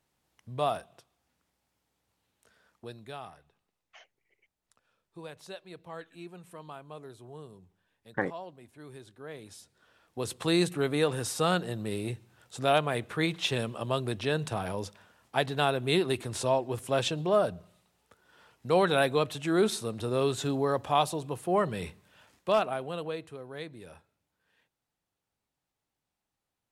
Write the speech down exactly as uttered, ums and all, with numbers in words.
But when God, who had set me apart even from my mother's womb and right. called me through his grace, was pleased to reveal his Son in me so that I might preach him among the Gentiles, I did not immediately consult with flesh and blood, nor did I go up to Jerusalem to those who were apostles before me, but I went away to Arabia,